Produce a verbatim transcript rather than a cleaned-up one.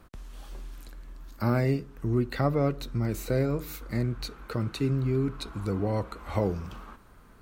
I recovered myself and continued the walk home.